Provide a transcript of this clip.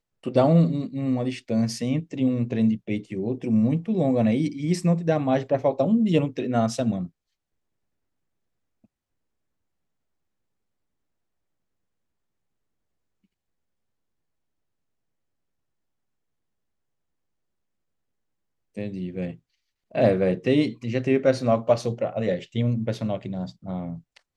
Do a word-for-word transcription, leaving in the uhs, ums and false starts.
Tu dá um, um- uma distância entre um treino de peito e outro muito longa, né? E, e isso não te dá margem para faltar um dia no tre- na semana. Entendi, velho. É, velho, tem, já teve personal que passou para. Aliás, tem um personal aqui na, na,